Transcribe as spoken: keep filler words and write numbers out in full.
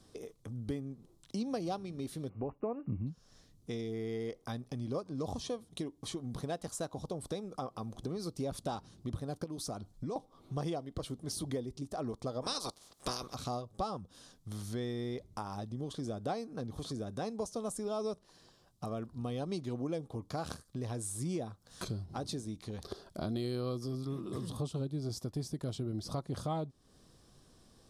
אם מיאמי מעיפים את בוסטון, אני לא חושב, כאילו, מבחינת יחסי הכוחות המופתעים, המוקדמים הזאת תהיה הפתעה, מבחינת כדורסל. לא, מיאמי פשוט מסוגלת להתעלות לרמה הזאת, פעם אחר פעם. והדימור שלי זה עדיין, אני חושב שלי זה עדיין בוסטון לסדרה הזאת, אבל מיאמי יגרמו להם כל כך להזיע עד שזה יקרה. אני זוכר שראיתי איזו סטטיסטיקה שבמשחק אחד,